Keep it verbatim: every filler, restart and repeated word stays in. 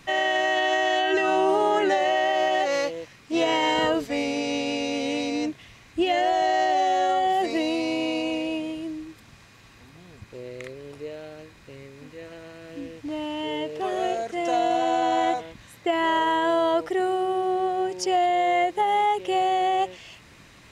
lule je vin, je vin. Pendial, pendial, departe sta o cruce de che